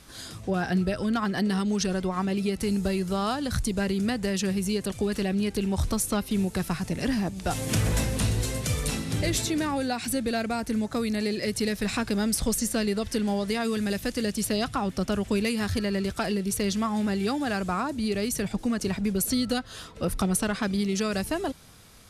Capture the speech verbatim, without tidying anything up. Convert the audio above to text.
وأنباء عن أنها مجرد عملية بيضاء لاختبار مدى جاهزية القوات الأمنية المختصة في مكافحة الإرهاب. اجتماع الأحزاب الأربعة المكونة للائتلاف الحاكم أمس خصص لضبط المواضيع والملفات التي سيقع التطرق إليها خلال اللقاء الذي سيجمعهما اليوم الأربعاء برئيس الحكومة لحبيب الصيد، وفق ما صرح به لجو رفام